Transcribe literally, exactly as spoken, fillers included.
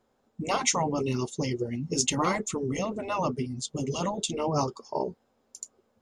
Natural vanilla flavoring is derived from real vanilla beans with little to no alcohol.